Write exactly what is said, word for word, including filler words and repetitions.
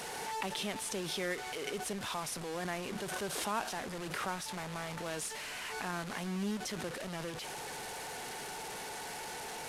I can't stay here. It's impossible. And I, the, the thought that really crossed my mind was, um, I need to book another t-